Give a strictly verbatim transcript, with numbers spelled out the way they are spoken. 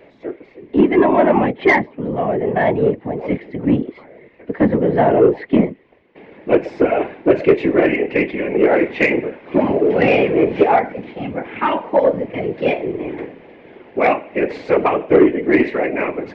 surface, even the one on my chest was lower than ninety-eight point six degrees because it was out on the skin. Let's, uh, let's get you ready and take you in the Arctic chamber. Oh, wait a minute, the Arctic chamber. How cold is it going to get in there? Well, it's about thirty degrees right now, but it's